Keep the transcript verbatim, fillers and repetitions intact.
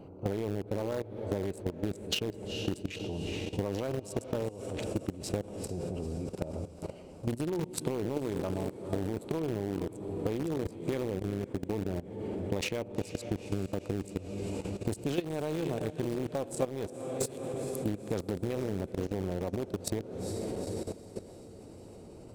Районный каравай завесил двести шесть тысяч тонн. Урожайность составила почти пятьдесят центнеров за гектар. Введены в строй новые дома, благоустроена улица, появилась первая мини-футбольная площадка с искусственным покрытием. Достижение района – это результат совместной и каждодневной напряженной работы всех